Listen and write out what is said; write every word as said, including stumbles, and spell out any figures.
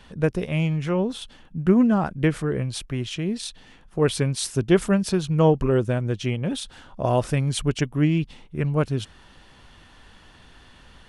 that the angels do not differ in species, for since the difference is nobler than the genus, all things which agree in what is